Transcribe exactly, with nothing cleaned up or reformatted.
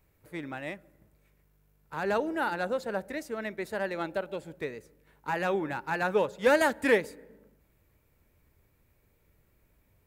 Filman, ¿eh? A la una, a las dos, a las tres se van a empezar a levantar todos ustedes. A la una, a las dos y a las tres.